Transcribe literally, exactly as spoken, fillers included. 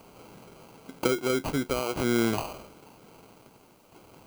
those two thousand